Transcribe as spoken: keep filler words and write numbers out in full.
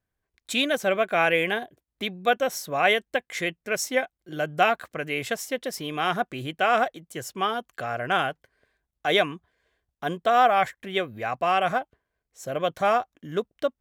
चीनसर्वकारेण तिब्बतस्वायत्तक्षेत्रस्य लद्दाख्प्रदेशस्य च सीमाः पिहिताः इत्यस्मात् कारणात् अयम् अन्ताराष्ट्रियव्यापारः सर्वथा लुप्तप्रायः भवति।